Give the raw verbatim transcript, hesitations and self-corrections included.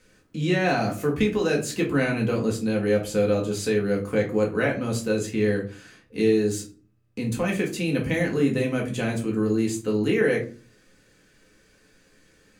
Yeah, for people that skip around and don't listen to every episode, I'll just say real quick what Ratmos does here is in twenty fifteen, apparently They Might Be Giants would release the lyric